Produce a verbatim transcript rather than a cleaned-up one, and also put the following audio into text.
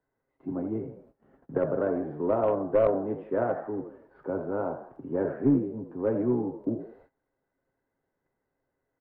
моей, добра и зла он дал мне чашу, сказав, я жизнь твою у